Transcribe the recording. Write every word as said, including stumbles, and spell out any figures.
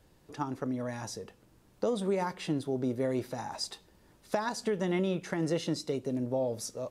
from your acid. Those reactions will be very fast, faster than any transition state that involves uh,